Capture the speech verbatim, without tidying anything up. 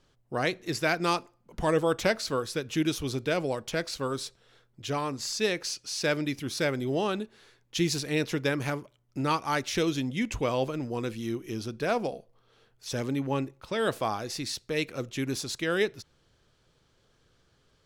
right? Is that not part of our text verse that Judas was a devil? Our text verse, John six, seventy through seventy-one, Jesus answered them, have not I chosen you twelve, and one of you is a devil? seventy-one clarifies, he spake of Judas Iscariot,